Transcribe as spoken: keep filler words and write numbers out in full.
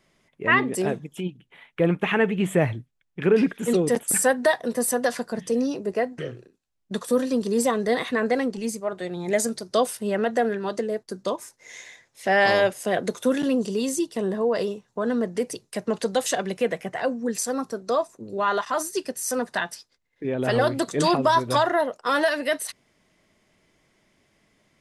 يعني عادي. بتيجي. كان امتحانها بيجي سهل غير انت الاقتصاد. تصدق انت تصدق فكرتني بجد. دكتور الانجليزي عندنا، احنا عندنا انجليزي برضو يعني لازم تضاف، هي مادة من المواد اللي هي بتضاف. ف... اه. فدكتور الانجليزي كان اللي هو ايه، وانا مادتي كانت ما بتضافش قبل كده، كانت اول سنة تضاف، وعلى حظي كانت السنة بتاعتي. يا فاللي هو لهوي، ايه الدكتور الحظ بقى ده؟ قرر اه لا بجد